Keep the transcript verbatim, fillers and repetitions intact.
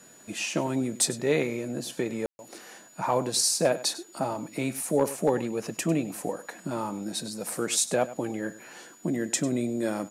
Showing you today in this video how to set um, A four forty with a tuning fork. Um, this is the first step when you're when you're tuning uh,